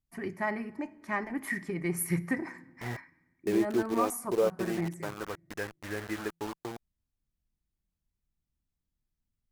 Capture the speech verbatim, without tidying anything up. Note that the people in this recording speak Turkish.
Sonra İtalya'ya gitmek kendimi Türkiye'de hissettim. Evet, o Kurat, İnanılmaz Kurat sokaklara dediğin benziyor. ben de bak giden, giden biriyle konuştum.